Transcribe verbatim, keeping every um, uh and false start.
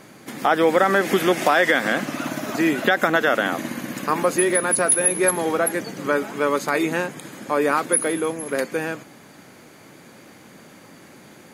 आज ओबरा में कुछ लोग पाए गए हैं जी, क्या कहना चाह रहे हैं आप? हम बस ये कहना चाहते हैं कि हम ओबरा के व्यवसायी हैं और यहाँ पे कई लोग रहते हैं।